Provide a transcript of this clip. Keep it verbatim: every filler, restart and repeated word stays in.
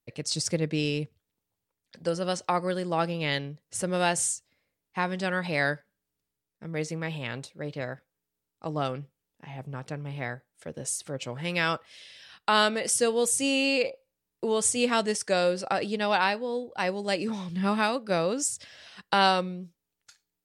Like it's just going to be those of us awkwardly logging in. Some of us haven't done our hair. I'm raising my hand right here alone. I have not done my hair for this virtual hangout. Um, so we'll see, we'll see how this goes. Uh, you know what? I will, I will let you all know how it goes. Um,